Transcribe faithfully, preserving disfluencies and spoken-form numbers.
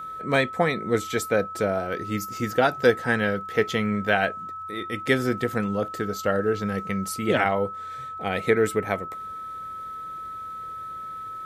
My point was just that uh, he's he's got the kind of pitching that it, it gives a different look to the starters, and I can see yeah. how uh, hitters would have a